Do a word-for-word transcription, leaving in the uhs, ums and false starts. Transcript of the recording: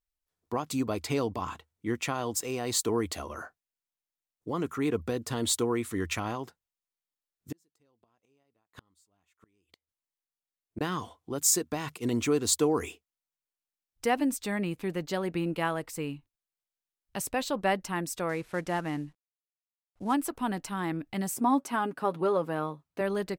Brought to you by Talebot, your child's A I storyteller. Want to create a bedtime story for your child? Visit talebot A I dot com slash create. Now, let's sit back and enjoy the story. Devin's Journey Through the Jellybean Galaxy. A special bedtime story for Devin. Once upon a time, in a small town called Willowville, there lived a